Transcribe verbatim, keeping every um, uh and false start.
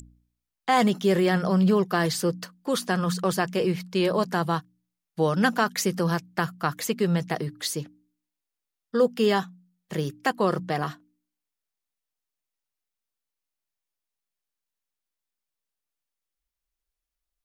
Äänikirjan on julkaissut kustannusosakeyhtiö Otava vuonna kaksituhattakaksikymmentäyksi. Lukija Riitta Korpela.